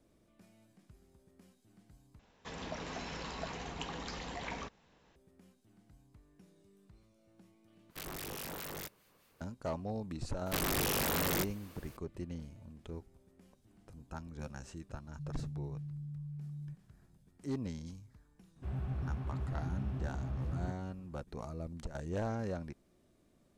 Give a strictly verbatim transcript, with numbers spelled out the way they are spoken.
Nah, kamu bisa link berikut ini untuk tentang zonasi tanah tersebut. Ini menampakkan jalan Batu Alam Jaya yang di